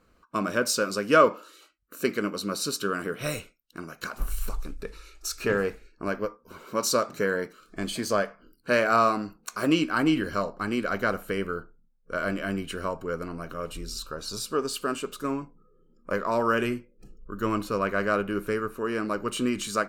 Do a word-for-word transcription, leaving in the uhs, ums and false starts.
on my headset. I was like, yo, thinking it was my sister. And I hear, hey. And I'm like, God fucking damn. It's Carrie. I'm like, what? What's up, Carrie? And she's like, hey, um, I need, I need your help. I need, I got a favor that I, I need your help with. And I'm like, oh, Jesus Christ. Is this where this friendship's going? Like, already? We're going to, like, I got to do a favor for you. I'm like, what you need? She's like,